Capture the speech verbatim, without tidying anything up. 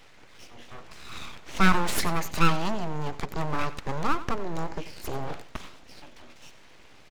Хорошее настроение мне поднимает много-много сил.